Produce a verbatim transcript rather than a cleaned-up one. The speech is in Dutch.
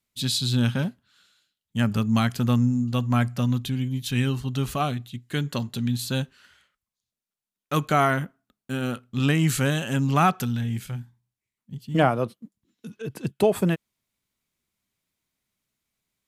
te zeggen. Ja, dat maakt, er dan, dat maakt dan natuurlijk niet zo heel veel duf uit. Je kunt dan tenminste elkaar uh, leven en laten leven. Weet je? Ja, dat, het, het toffe is